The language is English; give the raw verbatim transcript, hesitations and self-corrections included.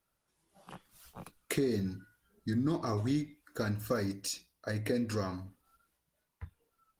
Ken, you know a we can fight, I can drum.